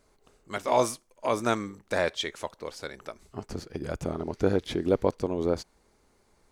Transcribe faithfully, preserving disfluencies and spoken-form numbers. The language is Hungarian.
Mert az, az nem tehetségfaktor szerintem. Hát az egyáltalán nem a tehetség, lepattanózás.